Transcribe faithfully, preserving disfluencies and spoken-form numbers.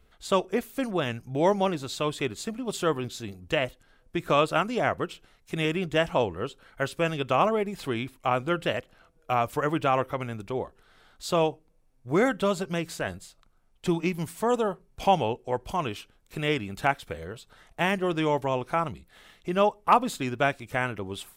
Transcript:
So if and when more money is associated simply with servicing debt, because on the average, Canadian debt holders are spending one dollar eighty-three on their debt uh, for every dollar coming in the door. So where does it make sense to even further pummel or punish Canadian taxpayers and or the overall economy? You know, obviously the Bank of Canada was